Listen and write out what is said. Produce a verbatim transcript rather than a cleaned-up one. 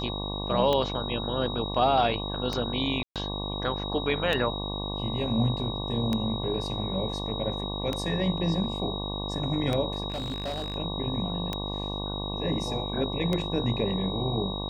aqui próximo, a minha mãe, meu pai, a meus amigos. Então ficou bem melhor. Queria muito ter um emprego assim, home office, para o cara ficar. Pode ser a empresa onde for. Sendo home office, também tá tranquilo demais, né? Mas é isso, eu, eu até gostei da dica aí, velho. Vou,